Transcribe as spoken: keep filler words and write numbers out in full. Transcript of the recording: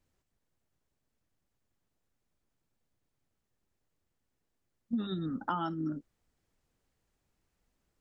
Hmm, anladım.